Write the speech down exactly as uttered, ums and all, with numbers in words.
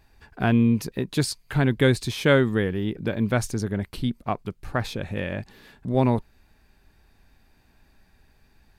And it just kind of goes to show, really, that investors are going to keep up the pressure here. One or